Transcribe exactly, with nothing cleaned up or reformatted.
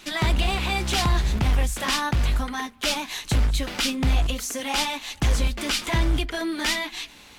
달콤하게 해줘 Never stop 달콤하게 촉촉히 내 입술에 터질 듯한 기쁨을